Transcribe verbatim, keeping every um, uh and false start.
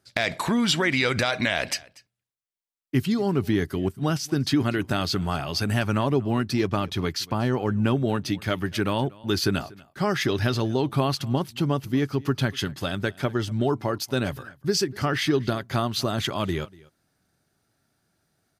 at cruise radio dot net. If you own a vehicle with less than two hundred thousand miles and have an auto warranty about to expire or no warranty coverage at all, listen up. CarShield has a low-cost month-to-month vehicle protection plan that covers more parts than ever. Visit carshield dot com slash audio.